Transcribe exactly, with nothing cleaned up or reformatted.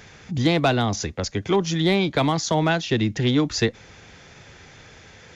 bien balancé. Parce que Claude Julien, il commence son match, il y a des trios, puis c'est